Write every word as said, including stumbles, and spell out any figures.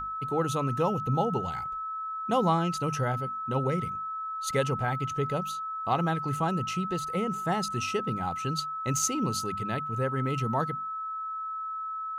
Make orders on the go with the mobile app. No lines, no traffic, no waiting. Schedule package pickups, automatically find the cheapest and fastest shipping options, and seamlessly connect with every major market.